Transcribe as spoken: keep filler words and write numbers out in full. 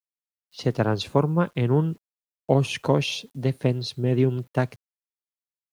Se transforma en un Oshkosh Defense Medium Tank.